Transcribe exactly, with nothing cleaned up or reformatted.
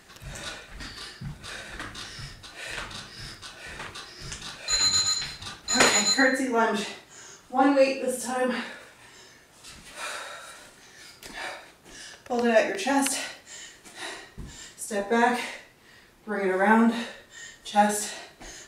Okay, curtsy lunge. One weight this time. Hold it at your chest. Step back, bring it around, chest,